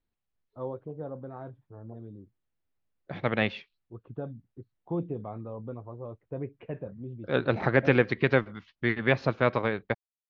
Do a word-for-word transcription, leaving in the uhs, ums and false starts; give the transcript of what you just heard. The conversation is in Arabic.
هو كده كده ربنا عارف احنا هنعمل ايه. احنا بنعيش. والكتاب اتكتب عند ربنا خلاص، هو الكتاب اتكتب مش ال- بيتكتب. الحاجات اللي بتتكتب بي- بيحصل فيها تغير.